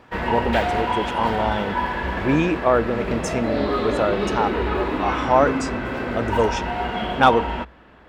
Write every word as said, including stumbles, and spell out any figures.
Welcome back to Hope Church Online. We are going to continue with our topic, a heart of devotion. Now, we're